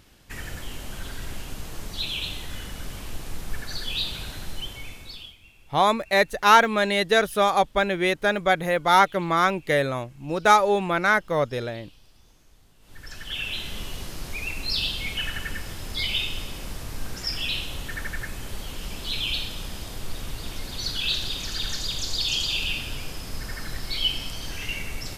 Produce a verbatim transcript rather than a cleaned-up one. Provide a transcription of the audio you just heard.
हम एचआर मैनेजरसँ अपन वेतन बढ़यबाक माँग कयलहुँ मुदा ओ मना कऽ देलनि।